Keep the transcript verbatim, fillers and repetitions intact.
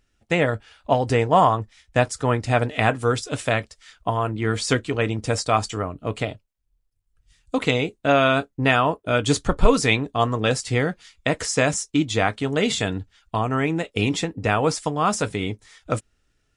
there all day long, that's going to have an adverse effect on your circulating testosterone. Okay. Okay, uh, now, uh, just proposing on the list here, excess ejaculation, honoring the ancient Taoist philosophy of